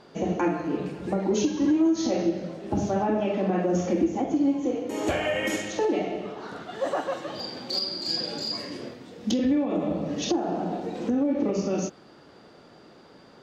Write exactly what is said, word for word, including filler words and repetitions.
Англии. Могущественный волшебник, по словам некой монгольской писательницы. Что нет? Гермиона, что? Давай просто...